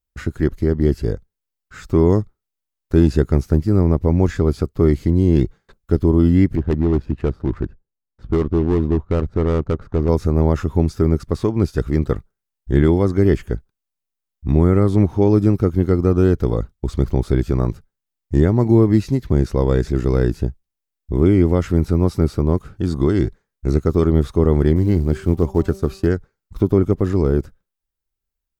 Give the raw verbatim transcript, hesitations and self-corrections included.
Наши крепкие объятия. Что? Таисия Константиновна поморщилась от той ахинеи, которую ей приходилось сейчас слушать. Спертый воздух карцера так сказался на ваших умственных способностях, Винтер? Или у вас горячка? Мой разум холоден, как никогда до этого, усмехнулся лейтенант. Я могу объяснить мои слова, если желаете. Вы и ваш венценосный сынок — изгои, за которыми в скором времени начнут охотиться все, кто только пожелает.